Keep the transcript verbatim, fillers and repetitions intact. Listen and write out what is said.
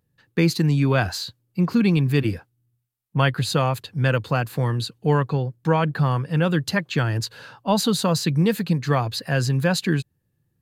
based in the U S, including NVIDIA. Microsoft, Meta Platforms, Oracle, Broadcom, and other tech giants also saw significant drops as investors